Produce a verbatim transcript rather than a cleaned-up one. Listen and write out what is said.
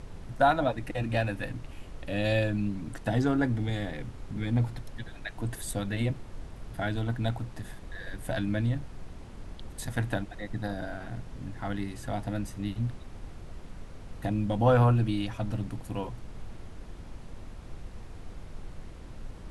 طلعنا بعد كده رجعنا تاني. آم، كنت عايز اقول لك، بما بما انك كنت بتتكلم انك كنت في السعوديه، فعايز اقول لك ان انا كنت في في المانيا. كنت سافرت المانيا كده من حوالي سبع ثمان سنين. كان بابايا هو اللي بيحضر الدكتوراه.